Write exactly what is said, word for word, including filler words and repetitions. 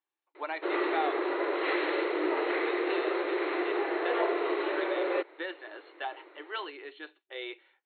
when I think about business, that it really is just a